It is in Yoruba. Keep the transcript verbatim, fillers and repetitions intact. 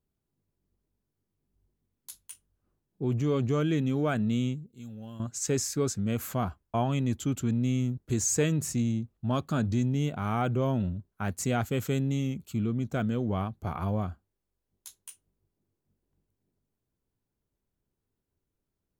Ojú ọjọ́ lè ní wà ní ìwọ̀n Celsius mẹ́fà, àwọn ìnìtútù ní pẹ̀sẹ́ǹtì mọ́kàndínláàádọ́rùn-ún àti afẹ́fẹ́ ní kìlómítà mẹ́wàá per hour.